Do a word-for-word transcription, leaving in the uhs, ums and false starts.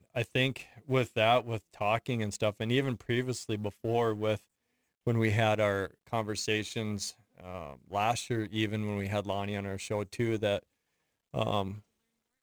I think with that, with talking and stuff, and even previously before with when we had our conversations uh, last year, even when we had Lonnie on our show too, that um,